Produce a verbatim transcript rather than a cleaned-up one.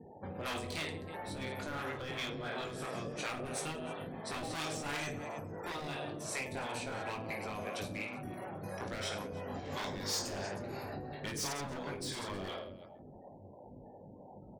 when I was a kid. So it kind of reminded me of my own uh, childhood stuff. So I was so excited, but at the same time I was trying to block things off and just be professional. Focused. It's all going to uh,